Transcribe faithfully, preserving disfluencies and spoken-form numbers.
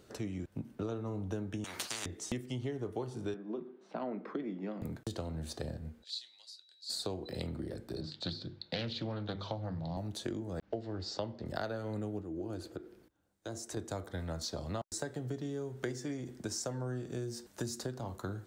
to you, let alone them being kids. If you hear the voices, they look, sound pretty young. I just don't understand. She must have been so angry at this. Just, and she wanted to call her mom too, like over something. I don't know what it was, but that's TikTok in a nutshell. Now, the second video, basically the summary is this TikToker